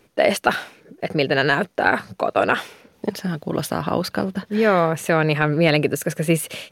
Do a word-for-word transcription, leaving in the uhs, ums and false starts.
vaatteista, että miltä ne näyttää kotona. Sehän kuulostaa hauskalta. Joo, se on ihan mielenkiintoista, koska siis